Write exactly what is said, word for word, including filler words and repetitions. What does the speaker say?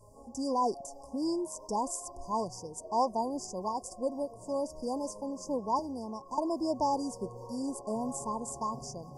Delight cleans, dusts, polishes all varnished or waxed woodwork floors, pianos, furniture, white enamel, automobile bodies with ease and satisfaction.